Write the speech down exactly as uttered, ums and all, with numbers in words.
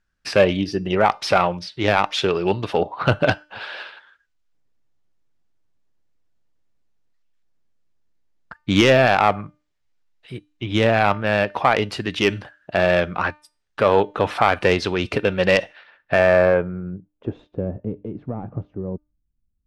say using your app sounds, yeah, absolutely wonderful. Yeah, I'm yeah, I'm uh, quite into the gym. Um, I go go five days a week at the minute. Um, just uh, it, it's right across the road